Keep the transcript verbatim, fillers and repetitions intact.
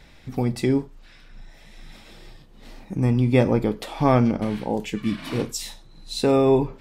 point two. And then you get like a ton of Ultra Beat kits. So